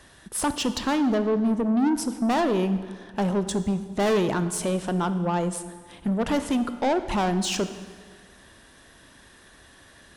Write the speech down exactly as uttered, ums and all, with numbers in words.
At such a time there will be the means of marrying, I hold to be very unsafe and unwise, and what I think all parents should